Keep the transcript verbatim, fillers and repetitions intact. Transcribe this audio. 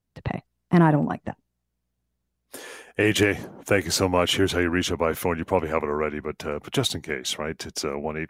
to pay. And I don't like that. A J, thank you so much. Here's how you reach out by phone. You probably have it already, but uh, but just in case, right? It's uh, one eight